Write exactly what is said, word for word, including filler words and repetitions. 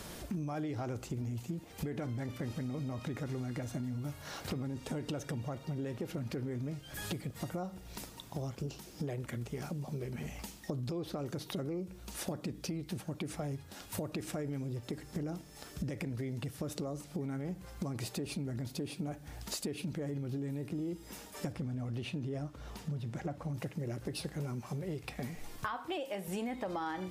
माली हालत ठीक नहीं थी। बेटा बैंक बैंक में नौकरी कर लो, मैं कैसा नहीं होगा। तो मैंने थर्ड क्लास कंपार्टमेंट लेके फ्रंटियर रेल में टिकट पकड़ा और लैंड कर दिया बॉम्बे में। और दो साल का स्ट्रगल, तैंतालीस टू पैंतालीस, पैंतालीस में मुझे टिकट मिला डेक्कन ड्रीम की फर्स्ट क्लास पूना में। वहाँ के स्टेशन वैगन स्टेशन स्टेशन पे आई मुझे लेने के लिए, जाके मैंने ऑडिशन दिया, मुझे पहला कॉन्ट्रैक्ट मिला, पिक्चर का नाम हम एक हैं। आपने ज़ीनत अमान